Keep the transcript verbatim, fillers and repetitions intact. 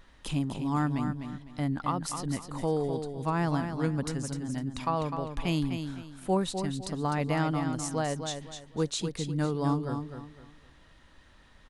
came alarming, an obstinate cold, violent rheumatism, and intolerable pain forced him to lie down on the sledge, which he could no longer.